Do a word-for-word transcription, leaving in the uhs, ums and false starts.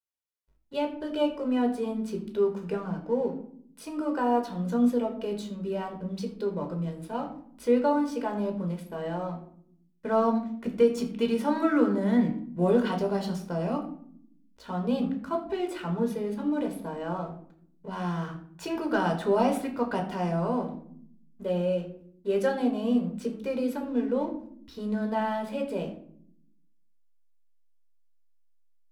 예쁘게 꾸며진 집도 구경하고 친구가 정성스럽게 준비한 음식도 먹으면서 즐거운 시간을 보냈어요. 그럼 그때 집들이 선물로는 뭘 가져가셨어요? 저는 커플 잠옷을 선물했어요. 와, 친구가 좋아했을 것 같아요. 네, 예전에는 집들이 선물로 비누나 세제,